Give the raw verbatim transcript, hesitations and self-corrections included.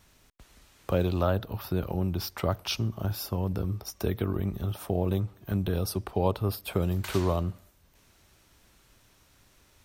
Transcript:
By the light of their own destruction, I saw them staggering and falling, and their supporters turning to run.